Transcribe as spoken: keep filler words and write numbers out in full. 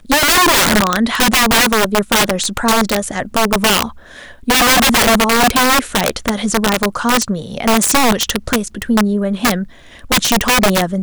You remember, Armand, how the arrival of your father surprised us at Bougival. You remember the involuntary fright that his arrival caused me, and the scene which took place between you and him, which you told me of in